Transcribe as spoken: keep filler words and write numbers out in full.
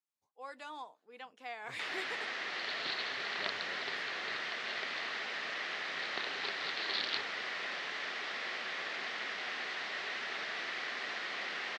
Or don't. We don't care.